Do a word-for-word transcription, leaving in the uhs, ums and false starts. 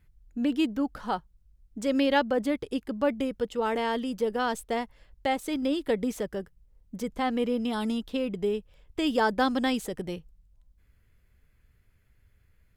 मिगी दुख हा जे मेरा बजट इक बड्डे पचोआड़ै आह्‌ली जगह आस्तै पैसे नेईं कड्ढी सकग जित्थै मेरे ञ्याणे खेढदे ते यादां बनाई सकदे।